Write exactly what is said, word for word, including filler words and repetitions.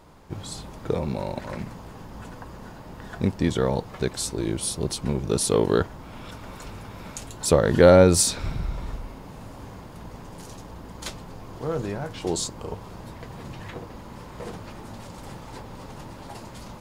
Come on. I think these are all thick sleeves. Let's move this over. Sorry, guys. Where are the actuals, though?